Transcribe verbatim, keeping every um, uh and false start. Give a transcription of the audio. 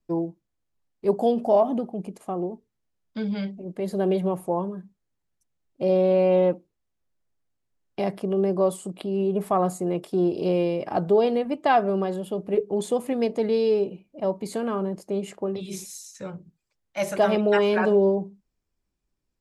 Eu, eu concordo com o que tu falou, Uhum. eu penso da mesma forma. É, é aquele negócio que ele fala assim, né? Que é, a dor é inevitável, mas o, sofri- o sofrimento ele é opcional, né? Tu tem a escolha de Isso. Essa ficar também é a frase. remoendo